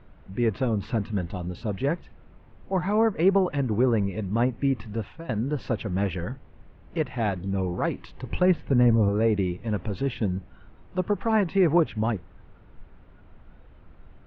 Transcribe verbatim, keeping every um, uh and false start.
be its own sentiment on the subject, or however able and willing it might be to defend such a measure, it had no right to place the name of a lady in a position the propriety of which might